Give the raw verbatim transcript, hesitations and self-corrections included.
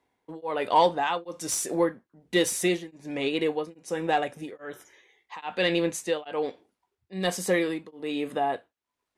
war, like all that was dec- were decisions made. It wasn't something that like the Earth happened, and even still, I don't necessarily believe that